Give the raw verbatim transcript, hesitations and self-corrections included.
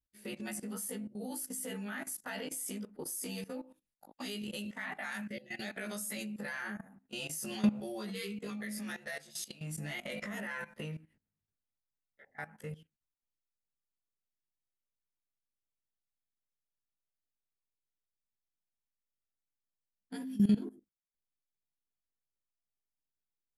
perfeito, mas que você busque ser o mais parecido possível com ele em caráter, né? Não é para você entrar isso numa bolha e ter uma personalidade X, né? É caráter, caráter. Uhum.